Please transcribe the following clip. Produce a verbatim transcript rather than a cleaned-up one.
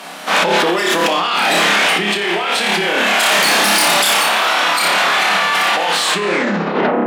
Poked away from behind. P J Washington. Ball scored.